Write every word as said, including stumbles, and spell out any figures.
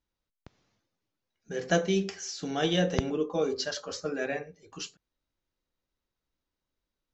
Bertatik Zumaia eta inguruko itsas kostaldearen ikuspegi oso ona dago.